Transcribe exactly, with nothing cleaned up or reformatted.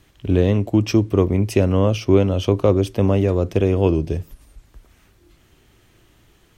Lehen kutsu probintzianoa zuen azoka beste maila batera igo dute.